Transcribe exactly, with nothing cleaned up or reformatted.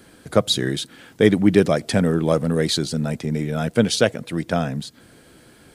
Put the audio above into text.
the Cup Series. They did, we did like ten or eleven races in nineteen eighty-nine. I finished second three times.